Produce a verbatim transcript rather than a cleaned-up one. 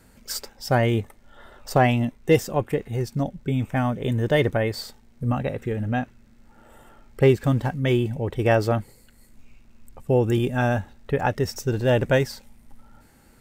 say saying this object is not being found in the database. We might get a few in a minute. Please contact me or Tigaza for the uh, to add this to the database.